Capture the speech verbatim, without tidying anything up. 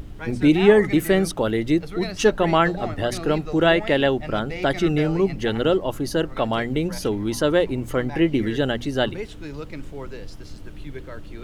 Imperial defence कॉलेजींत उच्च command अभ्यासक्रम पुराय केल्या उपरांत ताची नेमणूक जनरल ऑफिसर कमांडिंग सव्वीसाव्या इन्फंट्री डिव्हिजनाची जाली.